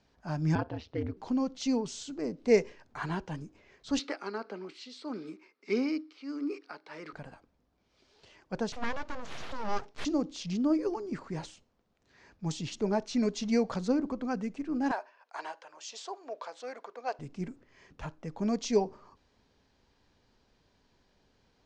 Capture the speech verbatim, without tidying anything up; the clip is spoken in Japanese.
見渡しているこの地をすべてあなたに、そしてあなたの子孫に永久に与えるからだ。私はあなたの子孫を地の塵のように増やす。もし人が地の塵を数えることができるなら、あなたの子孫も数えることができる。たってこの地を